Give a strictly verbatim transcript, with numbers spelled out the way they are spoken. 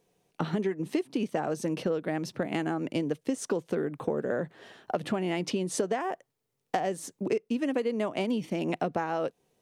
one hundred fifty thousand kilograms per annum in the fiscal third quarter of twenty nineteen. So that, as even if I didn't know anything about